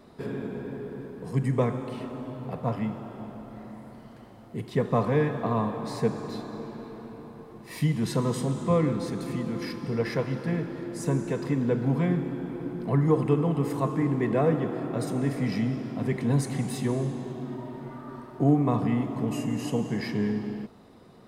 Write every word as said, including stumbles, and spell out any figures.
rue du Bac à Paris, et qui apparaît à cette fille de Saint-Vincent de Paul, cette fille de, de la Charité, Sainte Catherine Labouré, en lui ordonnant de frapper une médaille à son effigie avec l'inscription « Ô Marie conçue sans péché ».